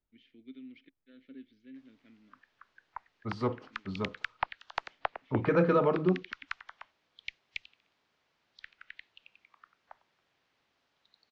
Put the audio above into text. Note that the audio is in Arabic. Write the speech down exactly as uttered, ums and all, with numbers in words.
مش في وجود المشكله، الفرق في ازاي احنا بنتعامل معاها. بالظبط مم. بالظبط. في وكده كده برضو